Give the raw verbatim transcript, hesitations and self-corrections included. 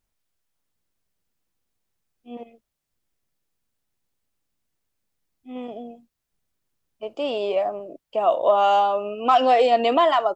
Ừ. Ừ. Ừ. Thế thì ừm, kiểu ờ, mọi người nếu mà làm ở